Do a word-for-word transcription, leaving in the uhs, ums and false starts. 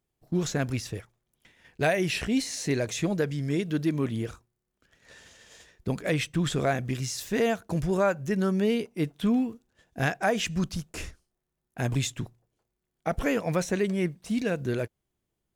court, c'est un brise-fer. La Eichriss, c'est l'action d'abîmer, de démolir. Donc Eichtu sera un brise-fer qu'on pourra dénommer et tout un Eichboutique, un brise-tout. Après, on va s'aligner petit là de la